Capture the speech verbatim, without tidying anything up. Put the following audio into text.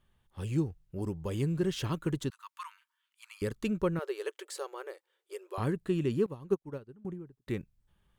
ஐயோ! ஒரு பயங்கர ஷாக் அடிச்சதுக்கு அப்புறம் இனி எர்த்திங் பண்ணாத எலெக்ட்ரிக் சாமான என் வாழ்க்கையிலேயே வாங்கக் கூடாதுன்னு முடிவெடுத்துட்டேன்.